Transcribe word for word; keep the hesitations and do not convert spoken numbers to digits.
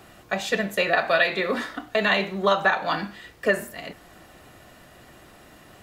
I shouldn't say that, but I do. And I love that one because